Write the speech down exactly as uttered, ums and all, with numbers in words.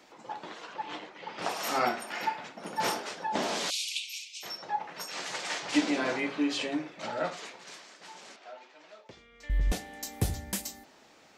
Alright. Give me an I V, please, Jane. Alright.